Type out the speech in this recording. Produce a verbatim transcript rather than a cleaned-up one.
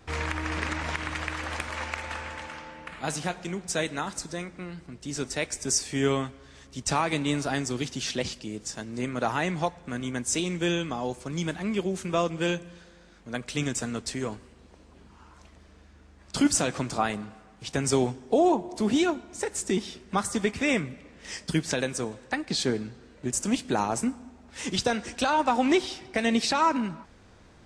Also ich hatte genug Zeit nachzudenken und dieser Text ist für die Tage, in denen es einem so richtig schlecht geht, an denen man daheim hockt, man niemand sehen will, man auch von niemand angerufen werden will und dann klingelt es an der Tür. Trübsal kommt rein. Ich dann so, oh, du hier, setz dich, mach's dir bequem. Trübsal dann so, Dankeschön, willst du mich blasen? Ich dann, klar, warum nicht, kann ja nicht schaden.